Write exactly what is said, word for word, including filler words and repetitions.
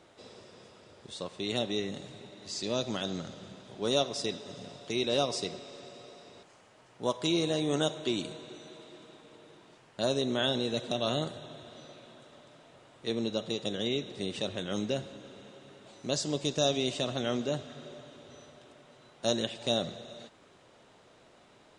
يصفيها بالسواك مع الماء ويغسل، قيل يغسل وقيل ينقي. هذه المعاني ذكرها ابن دقيق العيد في شرح العمدة. ما اسم كتابه شرح العمدة؟ الإحكام.